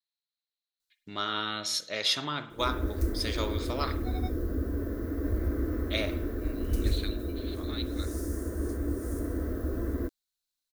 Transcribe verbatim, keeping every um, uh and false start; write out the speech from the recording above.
Mas é, chama Guaco, você já ouviu falar? É. Hum, esse eu não ouvi falar, hein, cara.